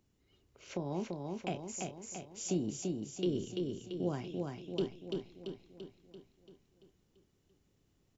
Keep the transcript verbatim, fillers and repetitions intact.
four X C A Y Y.